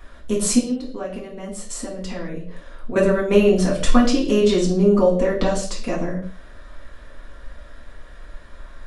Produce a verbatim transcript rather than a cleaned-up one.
It seemed like an immense cemetery, where the remains of twenty ages mingled their dust together.